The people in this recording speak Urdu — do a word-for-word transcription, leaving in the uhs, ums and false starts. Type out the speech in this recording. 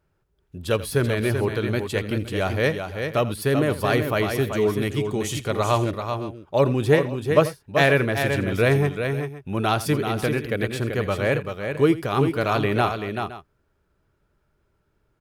جب سے میں نے ہوٹل میں چیک ان کیا ہے تب سے میں وائی فائی سے جوڑنے کی کوشش کر رہا ہوں اور مجھے بس ایرر میسج مل رہے ہیں۔ مناسب انٹرنیٹ کنکشن کے بغیر کوئی کام کرا لینا